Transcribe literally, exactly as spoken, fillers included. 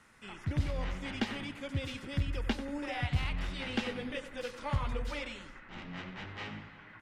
New York City gritty committee, pity the fool that act shitty in the midst of the calm, the witty.